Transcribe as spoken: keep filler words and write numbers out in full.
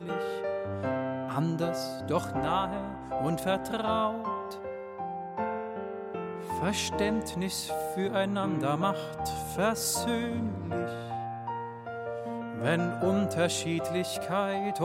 anders doch nahe und vertraut. Verständnis füreinander macht versöhnlich, wenn Unterschiedlichkeit